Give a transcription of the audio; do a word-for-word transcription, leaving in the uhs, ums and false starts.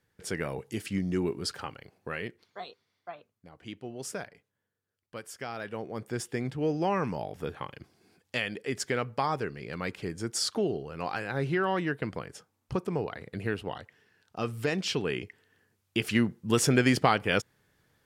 ago if you knew it was coming, right? Right, right. Now people will say, but Scott, I don't want this thing to alarm all the time. And it's going to bother me and my kids at school. And I, I hear all your complaints. Put them away. And here's why. Eventually, if you listen to these podcasts,